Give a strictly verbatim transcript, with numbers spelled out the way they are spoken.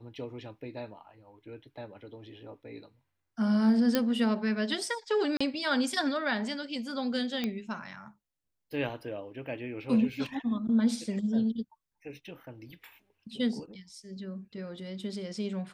他们教授像背代码一样，我觉得这代码这东西是要背的嘛。啊，这这不需要背吧？就是现在就没必要，你现在很多软件都可以自动更正语法呀。对啊，对啊，我就感觉有时候就是蛮神经，就是就很离谱。确实也是，就对我觉得确实也是一种